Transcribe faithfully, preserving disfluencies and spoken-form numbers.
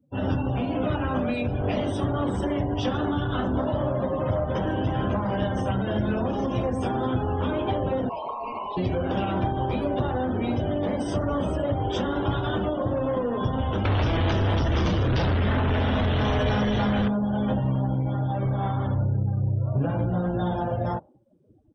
Y para mí eso no se llama amor. Para saber lo que hay de verdad. Y para mí eso no se llama amor. La la la la.